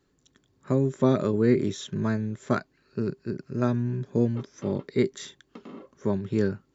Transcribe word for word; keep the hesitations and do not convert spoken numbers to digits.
How Far away IS Man Fatt Lam Home For Aged from here